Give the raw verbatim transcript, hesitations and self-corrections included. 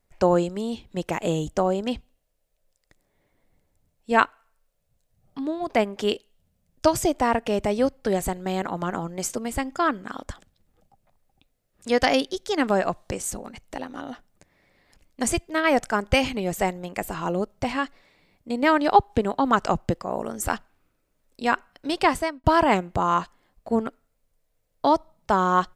toimii, mikä ei toimi. Ja muutenkin tosi tärkeitä juttuja sen meidän oman onnistumisen kannalta, joita ei ikinä voi oppia suunnittelemalla. No sit nämä, jotka on tehnyt jo sen, minkä sä haluat tehdä, niin ne on jo oppinut omat oppikoulunsa. Ja mikä sen parempaa, kun ottaa